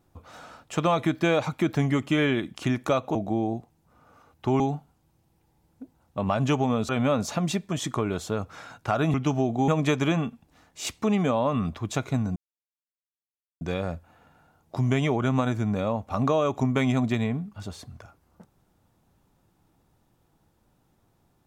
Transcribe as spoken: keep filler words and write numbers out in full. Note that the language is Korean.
초등학교 때 학교 등굣길 길 깎고 돌 만져보면서 하면 삼십 분씩 걸렸어요. 다른 일도 보고 형제들은 십 분이면 도착했는데 군뱅이 오랜만에 듣네요. 반가워요 군뱅이 형제님 하셨습니다.